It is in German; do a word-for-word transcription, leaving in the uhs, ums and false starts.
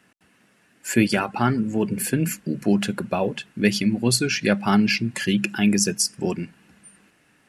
Für Japan wurden fünf U-Boote gebaut, welche im Russisch-Japanischen Krieg eingesetzt wurden.